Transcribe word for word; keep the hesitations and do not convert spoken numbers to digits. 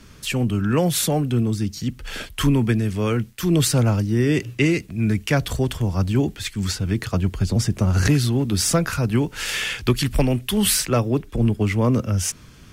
de l'ensemble de nos équipes, tous nos bénévoles, tous nos salariés et les quatre autres radios, parce que vous savez que Radio Présence est un réseau de cinq radios. Donc ils prendront tous la route pour nous rejoindre.